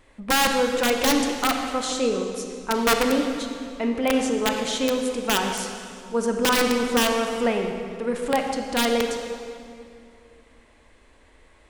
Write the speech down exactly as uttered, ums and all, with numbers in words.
bridle of gigantic up-thrust shields, and within each, emblazoned like a shield's device, was a blinding flower of flame, the reflected dilated